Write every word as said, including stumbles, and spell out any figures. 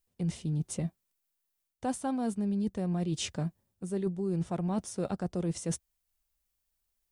Infinity. Та самая знаменитая Маричка, за любую информацию о которой все